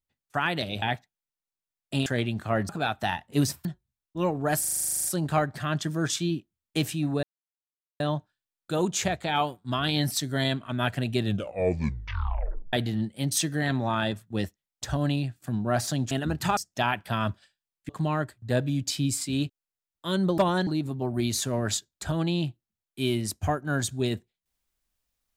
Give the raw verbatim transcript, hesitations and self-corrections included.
Friday, and trading cards. Talk about that. It was a little wrestling card controversy, if you will. Go check out my Instagram. I'm not going to get into all the. I did an Instagram live with Tony from Wrestling and I'm going to talk dot com. Bookmark W T C. Unbelievable resource. Tony is partners with